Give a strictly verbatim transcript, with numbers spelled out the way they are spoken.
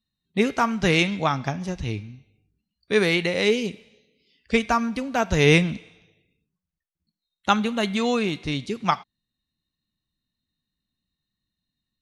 Nếu tâm thiện, hoàn cảnh sẽ thiện. Quý vị để ý, khi tâm chúng ta thiện, tâm chúng ta vui, thì trước mặt